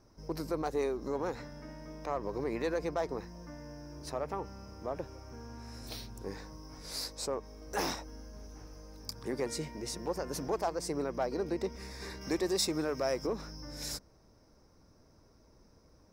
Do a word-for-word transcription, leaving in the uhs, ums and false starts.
उता त माथिकोमा टावर भएकोमा हिँडेर राखेँ बाइकमा छरा ठाउँ बाटो सो यु क्यान see this both are both are the similar bike होइन दुइटै दुइटै चाहिँ सिमिलर बाइक हो